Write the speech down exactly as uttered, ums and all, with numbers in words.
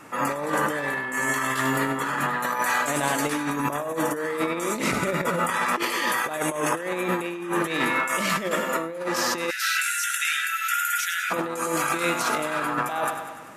more green, and I need more green. Like more green need me. Real shit. In this bitch and about